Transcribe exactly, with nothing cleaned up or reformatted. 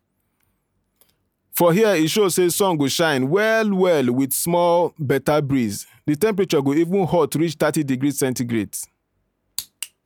For here, e show say sun go shine well well with small better breeze. The temperature go even hot reach thirty degrees centigrade.